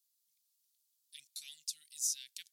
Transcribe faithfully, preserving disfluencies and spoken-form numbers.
encounter is uh, kept